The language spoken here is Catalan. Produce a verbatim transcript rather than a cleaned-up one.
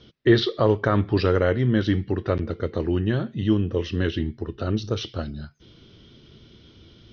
És el campus agrari més important de Catalunya i un dels més importants d'Espanya.